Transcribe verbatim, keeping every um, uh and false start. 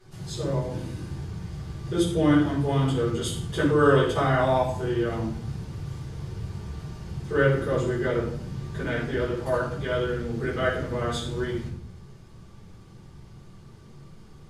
So at this point, I'm going to just temporarily tie off the um, thread because we've got to connect the other part together, and we'll put it back in the vise and read.